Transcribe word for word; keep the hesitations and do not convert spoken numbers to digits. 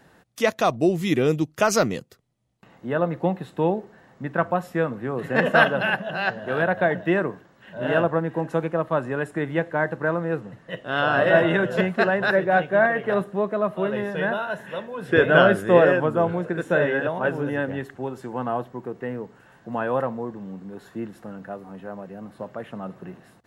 que acabou virando casamento. E ela me conquistou me trapaceando, viu? Você nem sabe. Eu era carteiro é. e ela, para me conquistar, o que ela fazia? Ela escrevia carta para ela mesma. Ah, é? Aí eu tinha que ir lá entregar a carta e aos poucos ela foi... Olha, né? Na, na música. Você dá uma história, vou fazer uma música disso aí. É Mas minha, minha esposa, Silvana Alves, porque eu tenho o maior amor do mundo. Meus filhos estão em casa, o Rangel e a Mariana, sou apaixonado por eles.